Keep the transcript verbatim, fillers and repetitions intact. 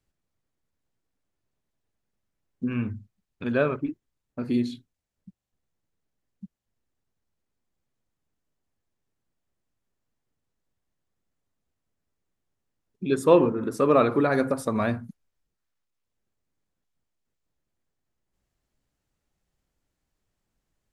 امم لا، مفيش. مفيش. اللي صابر، اللي صابر على كل حاجه بتحصل معاه.